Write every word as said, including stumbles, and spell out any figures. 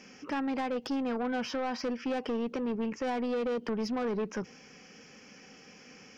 Kamerarekin egun osoa selfieak egiten ibiltzeari ere turismo deritzote.